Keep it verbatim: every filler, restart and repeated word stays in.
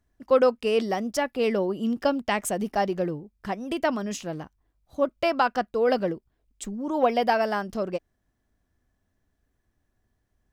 ಕೊಡೋಕೆ ಲಂಚ ಕೇಳೋ ಇನ್ಕಮ್ ಟ್ಯಾಕ್ಸ್ ಅಧಿಕಾರಿಗಳು ಖಂಡಿತ ಮನುಷ್ರಲ್ಲ, ಹೊಟ್ಟೆಬಾಕ ತೋಳಗಳು, ಚೂರೂ ಒಳ್ಳೇದಾಗಲ್ಲ ಅಂಥೋರ್ಗೆ.